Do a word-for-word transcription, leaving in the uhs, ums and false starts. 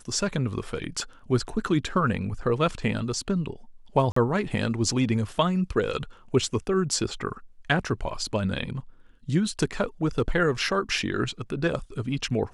the second of the Fates, was quickly turning with her left hand a spindle, while her right hand was leading a fine thread which the third sister, Atropos by name, used to cut with a pair of sharp shears at the death of each mortal.